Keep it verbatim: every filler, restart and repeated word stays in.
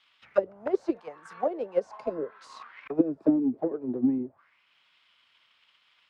but Michigan's winningest coach. That doesn't sound important to me.